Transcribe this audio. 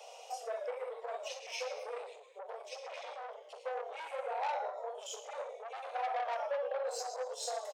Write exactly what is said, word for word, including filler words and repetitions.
Se de repente o prontinho de cheio verde, o prontinho que, que foi o nível da água, quando subiu, o nível da água matou toda essa produção.